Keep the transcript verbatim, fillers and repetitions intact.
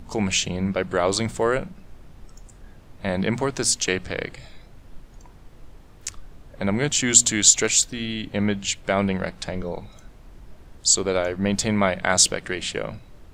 local machine by browsing for it and import this JPEG. And I'm going to choose to stretch the image bounding rectangle so that I maintain my aspect ratio.